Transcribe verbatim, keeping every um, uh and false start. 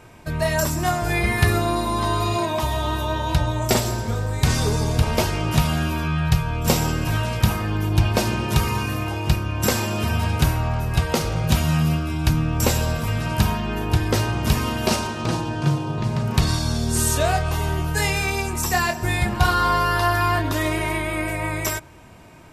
There's no you, no you. Certain things that remind me